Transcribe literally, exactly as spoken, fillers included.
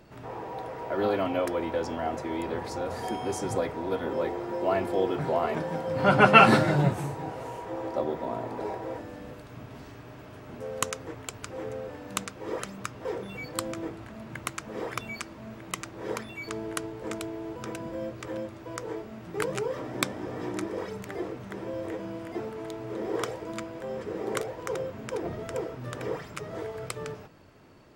I really don't know what he does in round two either, so this is like literally like blindfolded blind. Double blind.